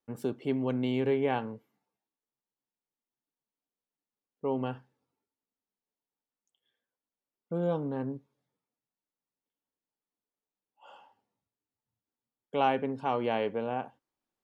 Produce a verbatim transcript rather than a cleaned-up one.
หนังสือพิมพ์วันนี้หรือยังรู้มะเรื่องนั้นกลายเป็นข่าวใหญ่ไปแล้ว